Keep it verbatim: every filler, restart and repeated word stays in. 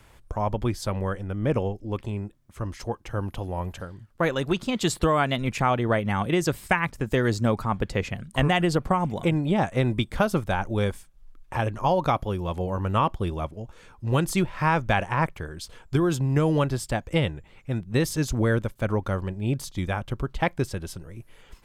probably somewhere in the middle, looking from short-term to long-term. Right, like we can't just throw out net neutrality right now. It is a fact that there is no competition, and that is a problem. And yeah, and because of that, with at an oligopoly level or monopoly level, once you have bad actors, there is no one to step in. And this is where the federal government needs to do that to protect the citizenry.